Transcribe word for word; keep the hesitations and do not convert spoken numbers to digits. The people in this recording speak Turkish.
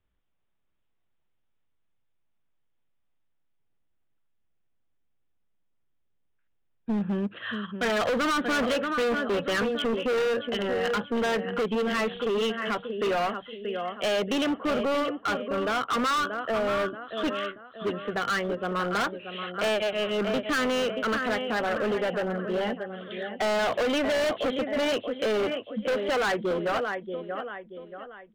Hı hı. Ee, o zaman sana direkt Prince diyeceğim. Çünkü e, aslında dediğin her şeyi kapsıyor. E, bilim kurgu aslında ama e, suç dizisi de aynı zamanda. E, bir tane ana karakter var, Olivia Dunham diye. E, Olivia'ya çeşitli e, dosyalar geliyor.